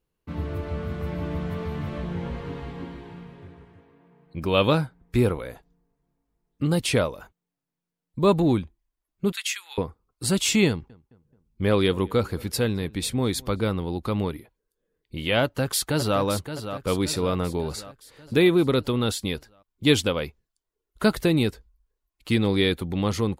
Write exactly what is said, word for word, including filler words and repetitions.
Глава первая. Начало. «Бабуль, ну ты чего? Зачем?» Мял я в руках официальное письмо из поганого лукоморья. «Я так сказала», — повысила она голос. «Да и выбора-то у нас нет. Ешь давай». «Как-то нет». Кинул я эту бумажонку